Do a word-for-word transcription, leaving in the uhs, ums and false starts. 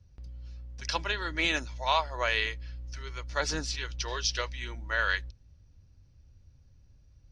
The company remained in Hua, Hawaii through the presidency of George W. Merritt.